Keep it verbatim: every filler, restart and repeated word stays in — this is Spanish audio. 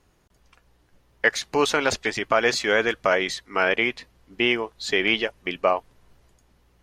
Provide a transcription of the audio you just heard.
Expuso en las principales ciudades del país: Madrid, Vigo, Sevilla, Bilbao.